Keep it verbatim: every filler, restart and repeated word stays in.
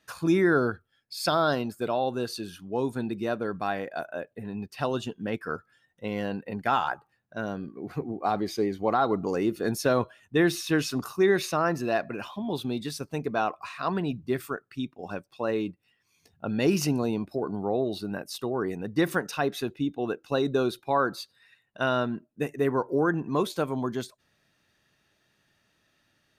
clear signs that all this is woven together by a, a, an intelligent maker and, and God, um, obviously is what I would believe. And so there's, there's some clear signs of that, but it humbles me just to think about how many different people have played amazingly important roles in that story, and the different types of people that played those parts. Um, they, they were ordin- most of them were just